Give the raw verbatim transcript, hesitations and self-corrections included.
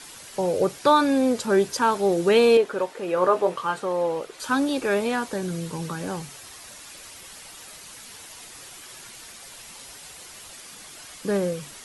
어, 어떤 절차고 왜 그렇게 여러 번 가서 상의를 해야 되는 건가요? 네.